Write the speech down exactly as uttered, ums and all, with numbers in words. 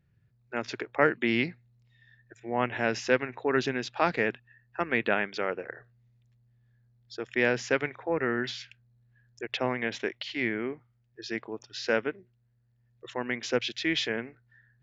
Now let's look at part B. If Juan has seven quarters in his pocket, how many dimes are there? So if he has seven quarters, they're telling us that Q is equal to seven. Performing substitution,